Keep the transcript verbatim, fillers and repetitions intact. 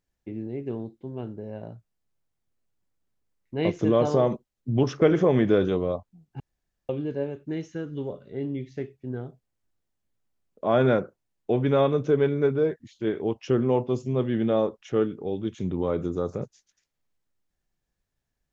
Biri neydi unuttum ben de ya. Neyse tamam. Hatırlarsam Burj Khalifa mıydı acaba? Olabilir evet. Neyse duva- en yüksek bina. Aynen. O binanın temelinde de işte o çölün ortasında bir bina, çöl olduğu için Dubai'de zaten.